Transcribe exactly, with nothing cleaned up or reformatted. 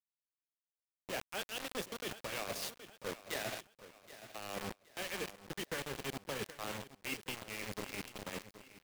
Yeah, I, I mean, they still made playoffs. Like, yeah. Um, and to be fair, they didn't play a ton, eighteen games in eighteen nights.